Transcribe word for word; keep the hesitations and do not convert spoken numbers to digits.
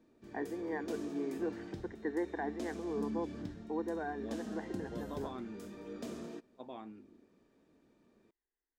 عايزين يعملوا في شباك التذاكر، عايزين يعملوا ايرادات، هو ده بقى الهدف الوحيد من الافلام. طبعا طبعا